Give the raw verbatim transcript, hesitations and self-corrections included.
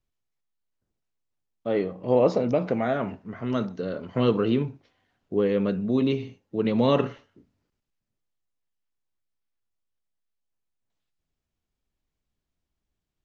ايوه، هو اصلا البنك معايا محمد محمد ابراهيم ومدبولي ونيمار.